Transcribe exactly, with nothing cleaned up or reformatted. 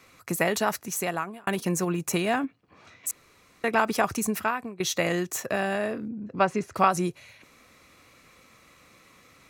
gesellschaftlich sehr lange eigentlich ein Solitär. Da glaube ich auch diesen Fragen gestellt, äh, was ist quasi